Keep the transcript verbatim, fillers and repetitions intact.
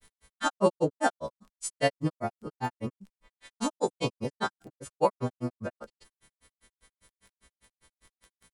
Oh, well, said Nora, laughing. The whole thing is not such a forward about.